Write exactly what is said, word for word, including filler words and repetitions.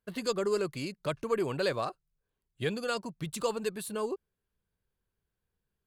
ఆర్థిక గడువులోకి కట్టుబడి ఉండలేవా? ఎందుకు నాకు పిచ్చి కోపం తెప్పిస్తున్నావు?